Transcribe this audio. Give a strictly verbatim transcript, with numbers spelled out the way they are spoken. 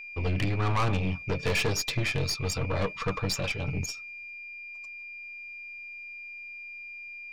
Ludi Romani, the vicious Tucius was a route for processions.